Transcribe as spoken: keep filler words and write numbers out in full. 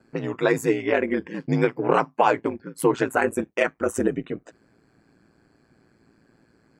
Utilise ചെയ്യുകയാണെങ്കിൽ നിങ്ങൾക്ക് ഉറപ്പായിട്ടും സോഷ്യൽ സയൻസിൽ എ പ്ലസ് ലഭിക്കും.